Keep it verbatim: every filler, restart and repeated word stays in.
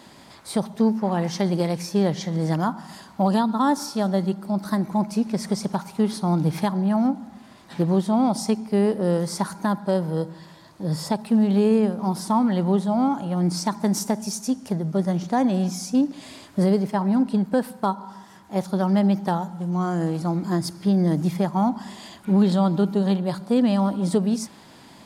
surtout pour à l'échelle des galaxies, à l'échelle des amas. On regardera si on a des contraintes quantiques, est-ce que ces particules sont des fermions, des bosons. On sait que euh, certains peuvent euh, s'accumuler ensemble, les bosons, et ont une certaine statistique de Bose-Einstein, et ici, vous avez des fermions qui ne peuvent pas être dans le même état, du moins euh, ils ont un spin différent, ou ils ont d'autres degrés de liberté, mais on, ils obéissent